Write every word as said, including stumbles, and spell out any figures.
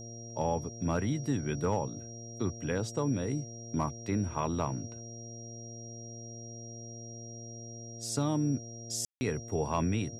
av Marie Duedal, uppläst av mig, Martin Halland. Sam ser på Hamid.